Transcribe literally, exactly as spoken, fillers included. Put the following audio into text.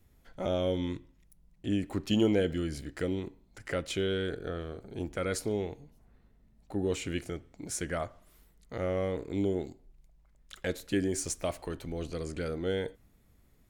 Ам, и Кутиньо не е бил извикан, така че а, интересно кого ще викнат сега. А, но ето ти един състав, който може да разгледаме.